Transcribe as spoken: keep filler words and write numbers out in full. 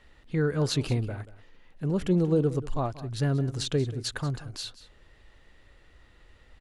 Here Elsie came back, and lifting the lid of the pot, examined the state of its contents.